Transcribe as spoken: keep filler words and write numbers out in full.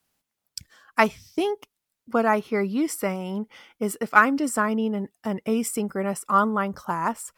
I think what I hear you saying is if I'm designing an, an asynchronous online class,